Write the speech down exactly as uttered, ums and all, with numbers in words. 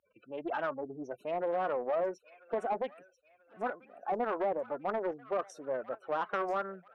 Maybe, I don't know, maybe he's a fan of that, or was. Because I think, one, I never read it, but one of his books, the, the Thacker one,